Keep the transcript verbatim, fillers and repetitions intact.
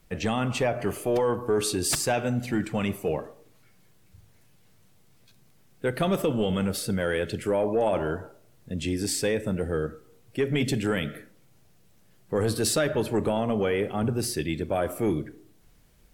John chapter four, verses seven through twenty-four. There cometh a woman of Samaria to draw water, and Jesus saith unto her, Give me to drink. For his disciples were gone away unto the city to buy food.